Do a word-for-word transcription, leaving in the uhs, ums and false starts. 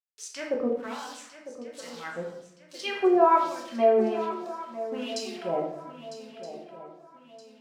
It's difficult for us, said Margaret. But if we are worth marrying, we do go.